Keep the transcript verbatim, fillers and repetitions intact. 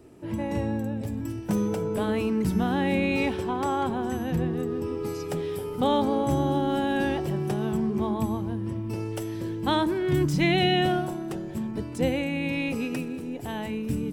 Binds my heart forevermore until the day I